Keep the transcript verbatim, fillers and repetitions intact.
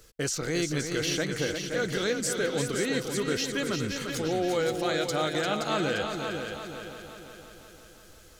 Es regnet Geschenke, er grinste und rief zu bestimmen, frohe Feiertage an alle.